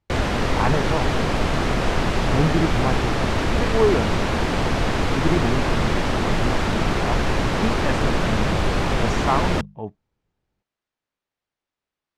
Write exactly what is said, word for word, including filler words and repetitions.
안에서 몬들이 정말 최고의 연습, 그들이 모인 The Essence, The Sound of